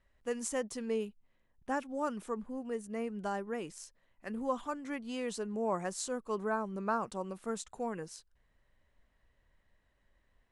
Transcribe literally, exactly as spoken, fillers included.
then said to me, That one from whom is named thy race, and who a hundred years and more has circled round the mount on the first cornice,